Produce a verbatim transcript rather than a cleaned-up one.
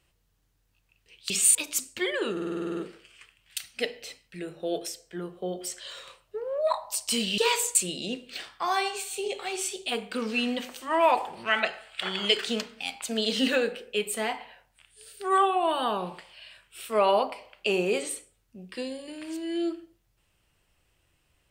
Yes, it's blue. Good. Blue horse, blue horse. What do you yes, see? I see, I see a green frog rabbit looking at me. Look, it's a frog. Frog is good.